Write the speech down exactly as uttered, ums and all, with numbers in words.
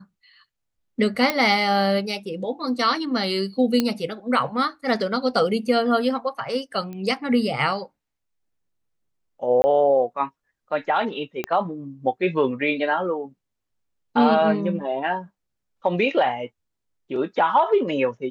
Được cái là ờ, nhà chị bốn con chó, nhưng mà khu viên nhà chị nó cũng rộng á, thế là tụi nó có tự đi chơi thôi chứ không có phải cần dắt nó đi dạo. Ồ, con con chó nhà em thì có một, một cái vườn riêng cho nó luôn. Ừ, Ờ, nhưng ừ. mà á, không biết là giữa chó với mèo thì